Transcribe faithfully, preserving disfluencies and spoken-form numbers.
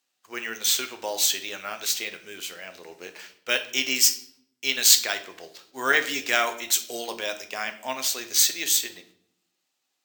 when you're in the Super Bowl city, and I understand it moves around a little bit, but it is inescapable. Wherever you go, it's all about the game. Honestly, the city of Sydney